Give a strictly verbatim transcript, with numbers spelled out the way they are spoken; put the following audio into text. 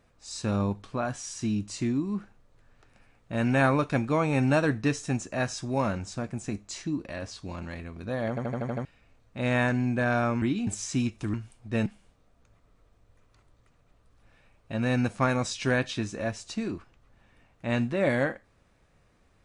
So plus c two. And now look, I'm going another distance s one, so I can say two s one right over there. And um, c three, then, and then the final stretch is s two. And there,